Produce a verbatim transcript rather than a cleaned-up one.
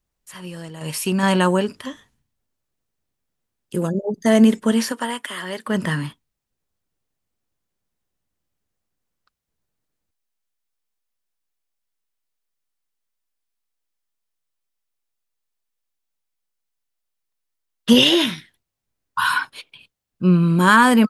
¿Sabía de la vecina de la vuelta? Igual me gusta venir por eso para acá. A ver, cuéntame. ¿Qué? Madre